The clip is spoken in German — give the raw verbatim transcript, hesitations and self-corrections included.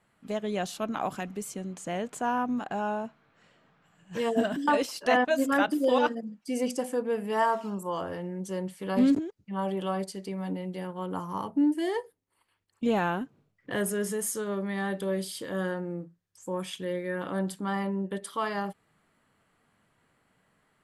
wäre ja schon auch ein bisschen seltsam. Äh, Ja, ich glaube, ich stelle äh, mir die es gerade vor. Leute, die sich dafür bewerben wollen, sind vielleicht Mhm. genau die Leute, die man in der Rolle haben will. Ja. Also es ist so mehr durch ähm, Vorschläge. Und mein Betreuer